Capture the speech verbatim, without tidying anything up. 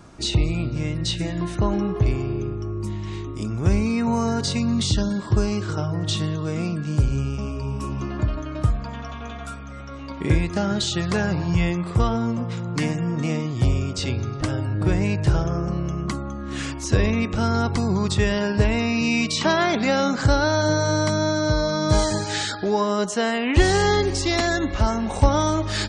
七年前封闭，因为我今生会好，只为你。雨打湿了眼眶，年年已经盼归堂，最怕不觉泪已拆两行。我在人间彷徨，